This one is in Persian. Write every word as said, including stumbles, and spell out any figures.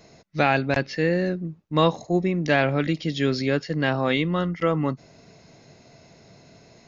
و البته ما خوبیم در حالی که جزئیات نهاییمان را منتظریم.